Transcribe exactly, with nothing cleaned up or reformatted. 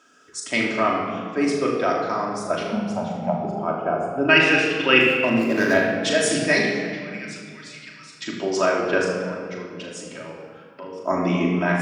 This came from facebook.com slash home slash this podcast. The nicest place on the internet. Jesse, thank you for joining us. Of course, you can listen to Bullseye with Jesse or Jordan Jesse Go, both on the Max